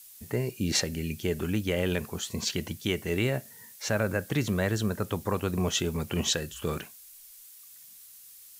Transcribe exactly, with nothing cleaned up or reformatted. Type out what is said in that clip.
η εισαγγελική εντολή για έλεγχο στην σχετική εταιρεία σαράντα τρεις μέρες μετά το πρώτο δημοσίευμα του Inside Story.